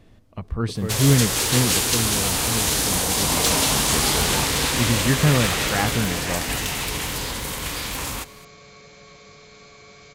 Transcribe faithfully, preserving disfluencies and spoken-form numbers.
a person to an extent before you're one hundred percent because you're kind of like trapping yourself.